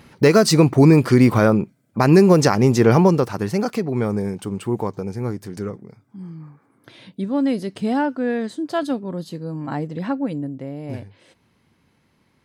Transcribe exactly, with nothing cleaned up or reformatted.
내가 지금 보는 글이 과연 맞는 건지 아닌지를 한 번 더 다들 생각해 보면은 좀 좋을 것 같다는 생각이 들더라고요. 음. 이번에 이제 개학을 순차적으로 지금 아이들이 하고 있는데 네.